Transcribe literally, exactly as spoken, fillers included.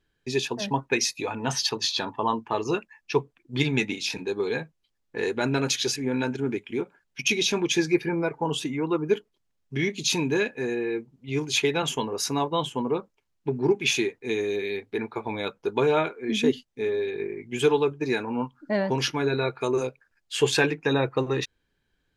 İngilizce Evet. çalışmak da istiyor. Hani nasıl çalışacağım falan tarzı çok bilmediği için de böyle e, benden açıkçası bir yönlendirme bekliyor. Küçük için bu çizgi filmler konusu iyi olabilir. Büyük için de e, yıl şeyden sonra, sınavdan sonra bu grup işi e, benim kafama yattı. Bayağı Hı e, hı. şey e, güzel olabilir yani onun Evet. konuşmayla alakalı, sosyallikle alakalı